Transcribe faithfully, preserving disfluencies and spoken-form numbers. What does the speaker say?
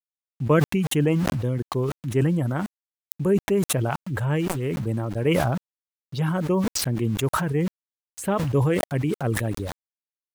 ᱵᱟᱹᱲᱛᱤ ᱡᱮᱞᱮᱧ ᱫᱟᱹᱲ ᱠᱚ ᱡᱮᱞᱮᱧᱟᱱᱟᱜ ᱵᱟᱹᱭᱛᱮ ᱪᱟᱞᱟᱜ ᱜᱷᱟᱹᱭ ᱮ ᱵᱮᱱᱟᱣ ᱫᱟᱲᱮᱭᱟᱜᱼᱟ, ᱡᱟᱦᱟᱸ ᱫᱚ ᱥᱟᱺᱜᱤᱧ ᱡᱚᱠᱷᱟ ᱨᱮ ᱥᱟᱵ ᱫᱚᱦᱚᱭ ᱟᱹᱰᱤ ᱟᱞᱜᱟ ᱜᱮᱭᱟ ᱾